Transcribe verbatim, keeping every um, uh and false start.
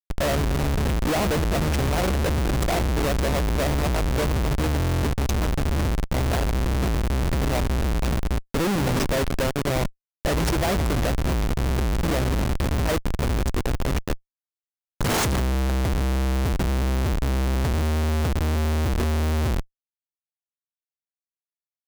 ähm, ja, wenn ich dann schon mal das gesagt habe, was er hat, dann hat er drin, man stellt darüber, wie sie weit sind, dass man